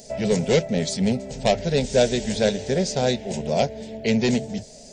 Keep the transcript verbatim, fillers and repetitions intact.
Yılın dört mevsimi farklı renklerde güzelliklere sahip Uludağ, endemik bitki